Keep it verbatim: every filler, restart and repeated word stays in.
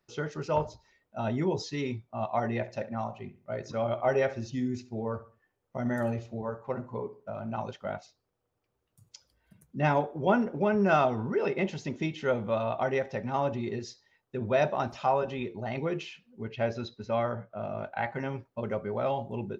search results, uh, you will see uh, R D F technology, right? So R D F is used for primarily for quote unquote uh, knowledge graphs. Now, one, one uh, really interesting feature of uh, R D F technology is the Web Ontology Language, which has this bizarre uh, acronym, O W L, a little bit